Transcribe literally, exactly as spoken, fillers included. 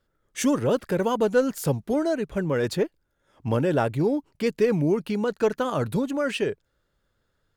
શું રદ કરવા બદલ સંપૂર્ણ રિફંડ મળે છે? મને લાગ્યું કે તે મૂળ કિંમત કરતાં અડધું જ મળશે.